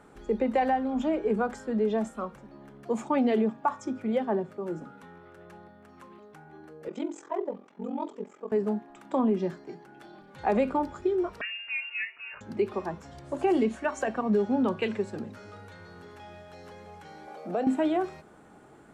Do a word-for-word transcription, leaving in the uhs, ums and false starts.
Ces pétales allongés évoquent ceux des jacinthes, offrant une allure particulière à la floraison. Wim's Red nous montre une floraison tout en légèreté, avec en prime un décoratif, auquel les fleurs s'accorderont dans quelques semaines. Bonfire